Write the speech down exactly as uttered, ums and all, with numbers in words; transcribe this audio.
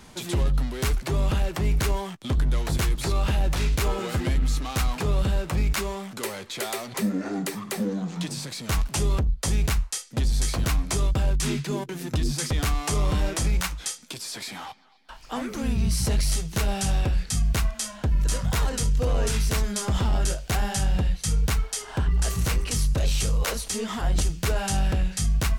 She twerking with, go ahead, be gone. Look at those hips, go ahead, be gone. Go ahead, make me smile, go ahead, be gone. Go ahead, child, go ahead, be gone. Get your sexy on, go be, get your sexy on, go ahead, be gone. Get your sexy on, go ahead, be, get your sexy on. I'm bringing sexy back. For them other boys don't know how to act. I think it's special what's behind your back.